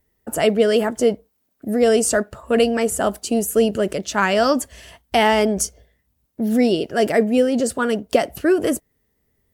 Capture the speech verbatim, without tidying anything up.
I really have to really start putting myself to sleep like a child and read. Like, I really just want to get through this.